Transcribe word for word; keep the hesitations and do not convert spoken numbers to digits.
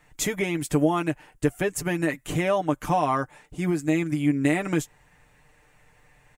Two games to one. Defenseman Cale Makar, he was named the unanimous